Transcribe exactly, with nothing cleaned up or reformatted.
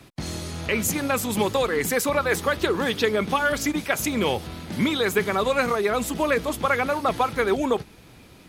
Enciendan sus motores, es hora de Scratch and Reach en Empire City Casino. Miles de ganadores rayarán sus boletos para ganar una parte de uno